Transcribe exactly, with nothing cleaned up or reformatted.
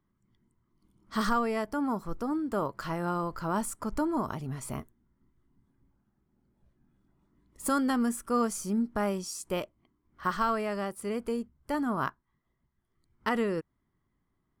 母親ともほとんど会話を交わすこともありません。そんな息子を心配して母親が連れて行ったのは、ある